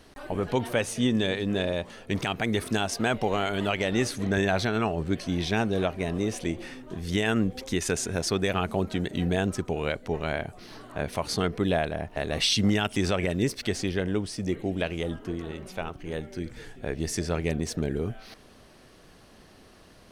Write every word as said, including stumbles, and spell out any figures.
On ne veut pas que vous fassiez une, une, une campagne de financement pour un, un organisme, vous donnez l'argent. Non, non, on veut que les gens de l'organisme les, viennent et que ça, ça soit des rencontres humaines pour, pour euh, forcer un peu la, la, la chimie entre les organismes puis que ces jeunes-là aussi découvrent la réalité, les différentes réalités euh, via ces organismes-là.